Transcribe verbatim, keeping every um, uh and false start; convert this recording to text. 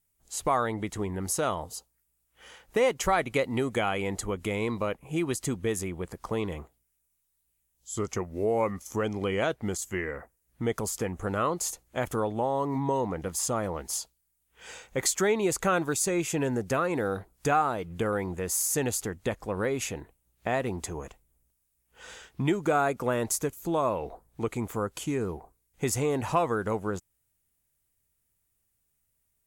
sparring between themselves. They had tried to get New Guy into a game, but he was too busy with the cleaning. "Such a warm, friendly atmosphere," Mickleston pronounced, after a long moment of silence. Extraneous conversation in the diner died during this sinister declaration, adding to it. New Guy glanced at Flo, looking for a cue. His hand hovered over his